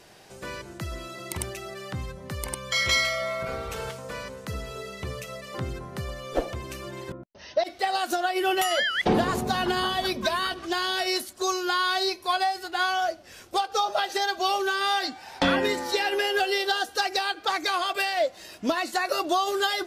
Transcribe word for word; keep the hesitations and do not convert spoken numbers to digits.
রাস্তা নাই, ঘাট নাই, স্কুল নাই, কলেজ নাই, কত মাসের বউ নাই। আমি চেয়ারম্যান হলে রাস্তাঘাট পাকা হবে। মাইসাগো বউ নাই,